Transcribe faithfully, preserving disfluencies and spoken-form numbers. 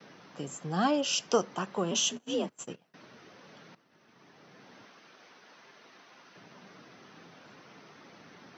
Ты знаешь, что такое Швеция?